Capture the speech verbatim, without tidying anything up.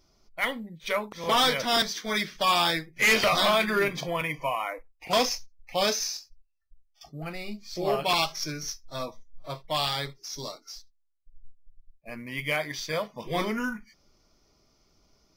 I'm joking. Five times twenty-five is one hundred twenty-five. Plus, plus twenty-four boxes of, of five slugs. And you got yourself a hundred.